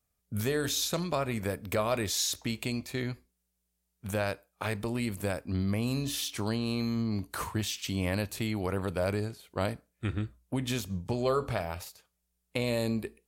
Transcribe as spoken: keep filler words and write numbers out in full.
there's somebody that God is speaking to that I believe that mainstream Christianity, whatever that is, right, mm-hmm. would just blur past. And